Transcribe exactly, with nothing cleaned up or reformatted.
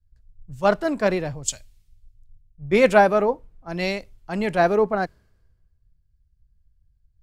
વર્તન કરી રહ્યો છે. બે ડ્રાઈવરો અને અન્ય ડ્રાઈવરો પણ